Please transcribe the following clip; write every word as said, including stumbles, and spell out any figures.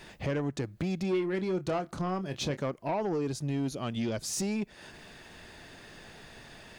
Head over to b d a radio dot com and check out all the latest news on U F C.